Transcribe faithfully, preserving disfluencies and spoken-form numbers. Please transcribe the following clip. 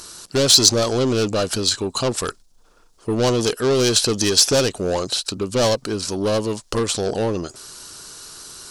Rest is not limited by physical comfort, for one of the earliest of the aesthetic wants to develop is the love of personal ornament.